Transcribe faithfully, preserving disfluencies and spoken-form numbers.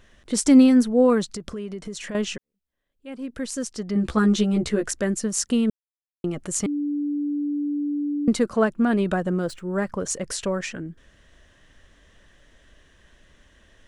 Justinian's wars depleted his treasury, yet he persisted in plunging into expensive scheming at the same time to collect money by the most reckless extortion.